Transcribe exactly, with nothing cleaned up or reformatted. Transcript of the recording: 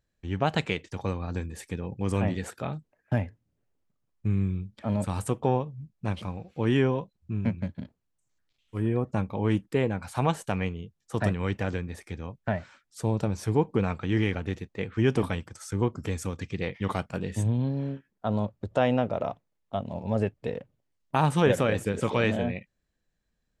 湯畑ってところがあるんですけど、ご存知はい。ですか？はい。うん。あの、そう、あそこ、なんかお湯を、うん、うんうんうん。お湯をなんか置いて、なんか冷ますために外にはい。置いてあるんですけど、はい。そのためすごくなんか湯気が出てて、冬とか行くとすごく幻想的で良かったでうす。ーん。あの、歌いながら、あの、混ぜてあ、そうです、やるやつそうです。そこですよね。ですね。